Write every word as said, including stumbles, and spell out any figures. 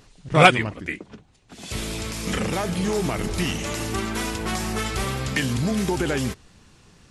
Radio Martí. Radio Martí. El mundo de la